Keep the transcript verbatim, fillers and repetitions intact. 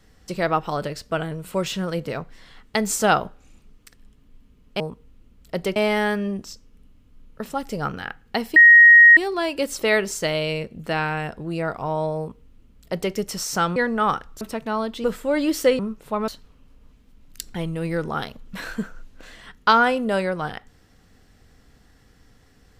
to care about politics, but I unfortunately do. And so, and reflecting on that, I feel, feel like it's fair to say that we are all addicted to some or not of technology. Before you say some form of, I know you're lying. I know you're lying.